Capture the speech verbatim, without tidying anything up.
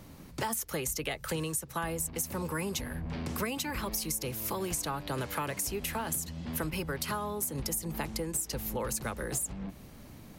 Best place to get cleaning supplies is from Grainger. Grainger helps you stay fully stocked on the products you trust, from paper towels and disinfectants to floor scrubbers.